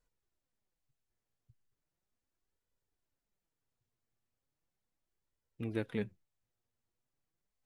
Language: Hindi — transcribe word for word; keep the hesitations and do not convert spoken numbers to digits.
एग्जैक्टली।